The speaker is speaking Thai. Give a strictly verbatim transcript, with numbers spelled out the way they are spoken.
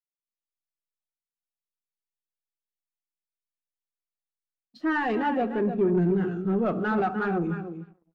ใช่น่าจะเป็นฟิลนั้นอ่ะแล้วแบบน่ารักมากเลย